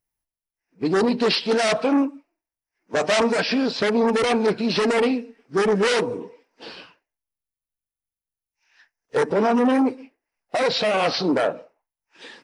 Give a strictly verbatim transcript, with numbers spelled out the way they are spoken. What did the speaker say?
Medeni teşkilatın vatandaşı sevindiren neticeleri görülüyor. Ekonominin her sahasında